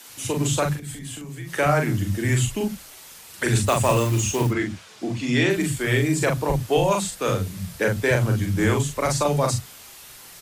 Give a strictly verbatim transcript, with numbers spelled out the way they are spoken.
sobre o sacrifício vicário de Cristo. Ele está falando sobre o que ele fez e a proposta eterna de Deus para a salvação